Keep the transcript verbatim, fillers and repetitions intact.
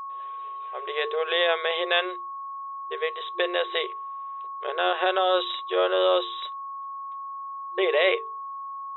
om de kan duellere med hinanden. Det er virkelig spændende at se. Men han har også stjålet os set af.